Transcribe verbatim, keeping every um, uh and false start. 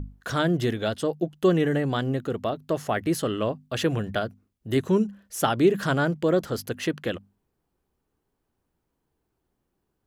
खान जिर्गाचो उक्तो निर्णय मान्य करपाक तो फाटीं सरलो, अशें म्हण्टात, देखून साबीर खानान परत हस्तक्षेप केलो.